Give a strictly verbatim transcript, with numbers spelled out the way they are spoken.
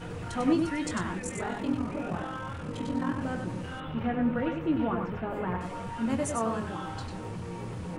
Told me three times, laughing and quick, that you did not love me. You have embraced me once without laughing, and that is all I want.